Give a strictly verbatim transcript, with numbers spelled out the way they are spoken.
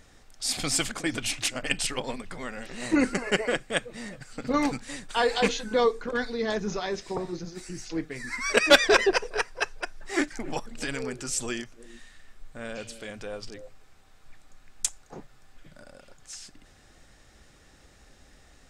Specifically the giant troll in the corner. Who, I, I should note, currently has his eyes closed as if he's sleeping. Walked in and went to sleep. Uh, that's fantastic.